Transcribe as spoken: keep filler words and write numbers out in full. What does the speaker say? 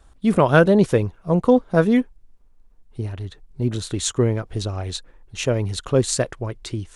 You've not heard anything, uncle, have you?" he added, needlessly screwing up his eyes and showing his close-set white teeth.